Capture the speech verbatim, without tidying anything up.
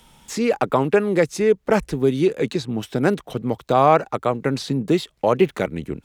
C A accountant گژھہِ پرٛٮ۪تھ ؤرۍ یہِ أکِس مستند خۄد مۄختار اکاونٹنٹ سٕنٛدِ دٔسۍ آڈٹ کرنہٕ یُن۔